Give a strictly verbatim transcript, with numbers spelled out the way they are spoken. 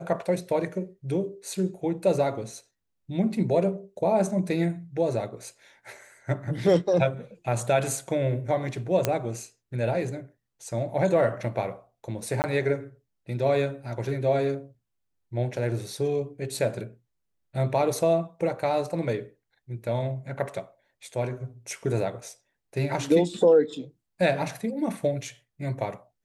capital histórica do Circuito das Águas, muito embora quase não tenha boas águas. A- As cidades com realmente boas águas minerais, né, são ao redor de Amparo, como Serra Negra, Lindóia, Águas de Lindóia, Monte Alegre do Sul, etcétera. Amparo só por acaso está no meio. Então é a capital histórica do Circuito das Águas. Tem, acho Deu que, sorte. é, acho que tem uma fonte em Amparo.